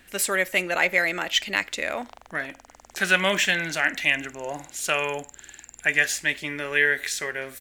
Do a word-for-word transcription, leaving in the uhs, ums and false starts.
the sort of thing that I very much connect to. Right. Because emotions aren't tangible, so I guess making the lyrics sort of